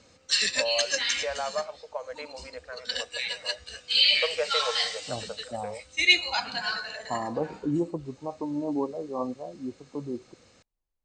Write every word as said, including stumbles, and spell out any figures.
और इसके अलावा हमको कॉमेडी मूवी देखना भी बहुत पसंद है। तुम कैसी मूवी देखना पसंद करते हो? हाँ बस ये सब जितना तुमने बोला जॉनरा ये सब तो देखते